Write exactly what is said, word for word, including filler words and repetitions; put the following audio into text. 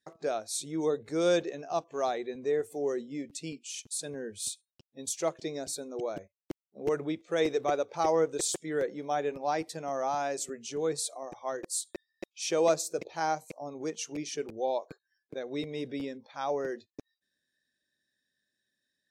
us. You are good and upright, and therefore you teach sinners, instructing us in the way. Lord, we pray that by the power of the Spirit you might enlighten our eyes, rejoice our hearts, show us the path on which we should walk, that we may be empowered